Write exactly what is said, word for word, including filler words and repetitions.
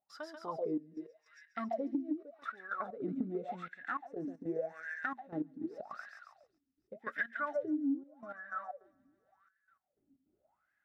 high goods, and taking a quick tour of the information you can access there and how to do so. If you're interested in more,